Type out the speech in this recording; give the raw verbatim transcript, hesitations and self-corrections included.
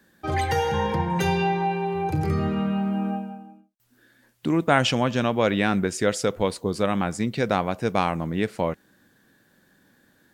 درود بر شما جناب آریان، بسیار سپاسگزارم از این که دعوت برنامه فارسی